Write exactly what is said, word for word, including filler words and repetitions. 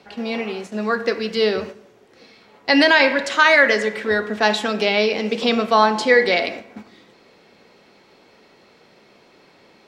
communities and the work that we do. And then I retired as a career professional gay and became a volunteer gay.